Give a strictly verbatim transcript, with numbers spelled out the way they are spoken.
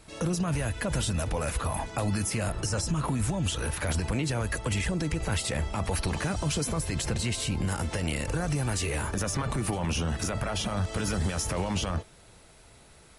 Rozmawia Katarzyna Polewko. Audycja Zasmakuj w Łomży w każdy poniedziałek o dziesiąta piętnaście, a powtórka o szesnasta czterdzieści na antenie Radia Nadzieja. Zasmakuj w Łomży. Zaprasza prezydent miasta Łomża